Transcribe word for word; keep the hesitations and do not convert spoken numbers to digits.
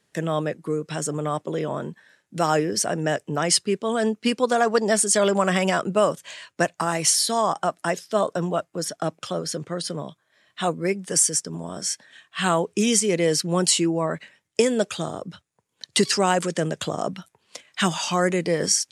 economic group has a monopoly on values. I met nice people and people that I wouldn't necessarily want to hang out in both. But I saw, up, I felt in what was up close and personal, how rigged the system was, how easy it is once you are in the club to thrive within the club, how hard it is